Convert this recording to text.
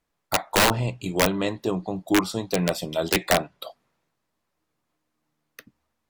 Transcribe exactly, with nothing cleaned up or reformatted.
Acoge igualmente un concurso internacional de canto.